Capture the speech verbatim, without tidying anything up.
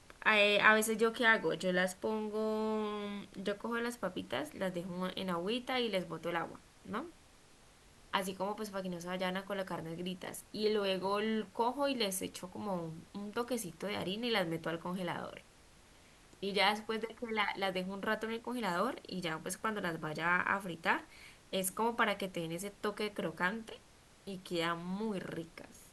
A, a veces yo qué hago, yo las pongo, yo cojo las papitas, las dejo en agüita y les boto el agua, ¿no? Así como pues para que no se vayan a colocar negritas. Y luego l- cojo y les echo como un, un toquecito de harina y las meto al congelador. Y ya después de que la- las dejo un rato en el congelador y ya pues cuando las vaya a fritar, es como para que te den ese toque crocante y quedan muy ricas.